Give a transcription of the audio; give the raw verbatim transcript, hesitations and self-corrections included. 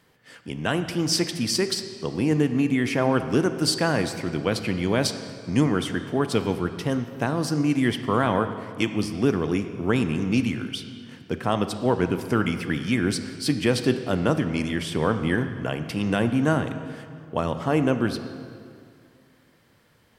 In nineteen sixty-six, the Leonid meteor shower lit up the skies through the western U S. Numerous reports of over ten thousand meteors per hour. It was literally raining meteors. The comet's orbit of thirty-three years suggested another meteor storm near nineteen ninety-nine. While high numbers